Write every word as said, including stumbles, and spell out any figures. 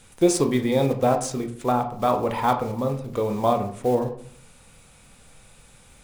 This will be the end of that silly flap about what happened a month ago in Modern four.